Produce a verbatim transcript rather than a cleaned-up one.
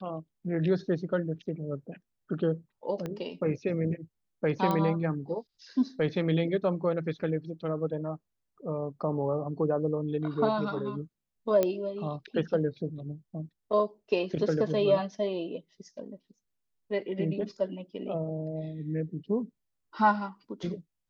हाँ, radio specific district हो सकता है, क्योंकि पै- ओके। पैसे मिले पैसे हाँ हाँ। मिलेंगे हमको। पैसे मिलेंगे तो हमको है ना फिजिकल डेफिसिट थोड़ा बहुत है ना अ, कम होगा, हमको ज़्यादा लोन लेने की जरूरत हाँ नहीं हाँ हाँ, पड़ेगी। वही वही हाँ, ठीक है। फिजिकल डेफिसिट मानो, हाँ। ओके, तो फिजिकल इसका डेफिसिट सही मानो। आंसर यही है, फिजिकल डेफिसिट ठीक है। रिड्यूस करने के अ, लिए। मैं पूछूं? हाँ हाँ, ठीक पूछो। है।